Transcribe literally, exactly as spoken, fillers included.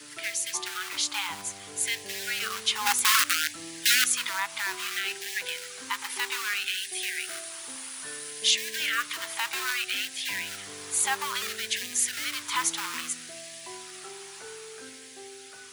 Your system understands, said Gloria Ochoa, Agency Director of Unite Oregon, at the February eighth hearing. Shortly after the February eighth hearing, several individuals submitted testimonies